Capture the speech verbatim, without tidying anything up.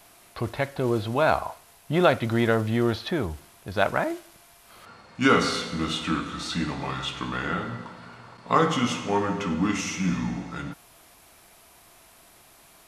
Protecto as well. You like to greet our viewers too, is that right? Yes, Mister Casino Maestro Man. I just wanted to wish you and